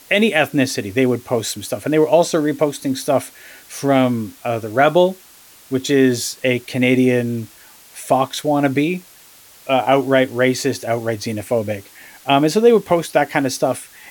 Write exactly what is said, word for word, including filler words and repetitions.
any ethnicity, they would post some stuff. And they were also reposting stuff from uh, The Rebel, which is a Canadian Fox wannabe, uh, outright racist, outright xenophobic. Um, and so they would post that kind of stuff.